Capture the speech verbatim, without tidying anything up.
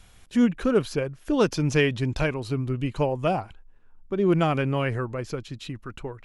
Jude could have said Phillidson's age entitles him to be called that, but he would not annoy her by such a cheap retort.